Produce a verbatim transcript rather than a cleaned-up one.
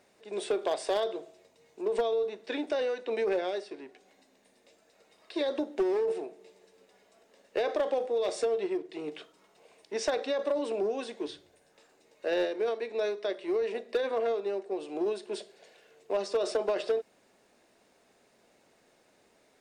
que no foi passado, no valor de trinta e oito mil reais, Felipe, que é do povo, é para a população de Rio Tinto. Isso aqui é para os músicos. É, meu amigo Nail está aqui hoje, a gente teve uma reunião com os músicos, uma situação bastante